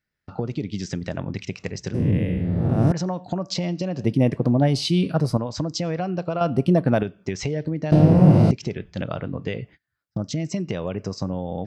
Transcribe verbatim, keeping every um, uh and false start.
こうできる技術みたいなのもできてきたりしてる。やはりそのこのチェーンじゃないとできないってこともないし、あとそのそのチェーンを選んだからできなくなるっていう制約みたいなのもできてるっていうのがあるので、そのチェーン選定は割とその